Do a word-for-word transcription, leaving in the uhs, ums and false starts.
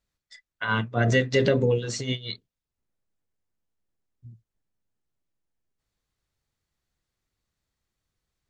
আর budget যেটা বলেছি।